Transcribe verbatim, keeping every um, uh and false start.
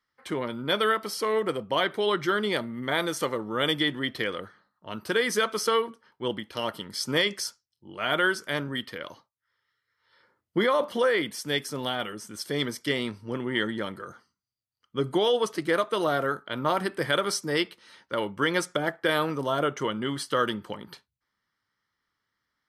to another episode of the bipolar journey and madness of a renegade retailer. On today's episode, we'll be talking snakes, ladders, and retail. We all played Snakes and Ladders, this famous game, when we were younger. The goal was to get up the ladder and not hit the head of a snake that would bring us back down the ladder to a new starting point.